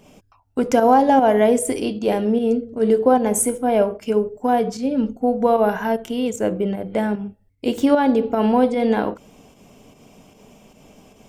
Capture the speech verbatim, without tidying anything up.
Utawala wa Rais Idi Amin ulikuwa na sifa ya ukiukwaji mkubwa wa haki za binadamu, ikiwa ni pamoja na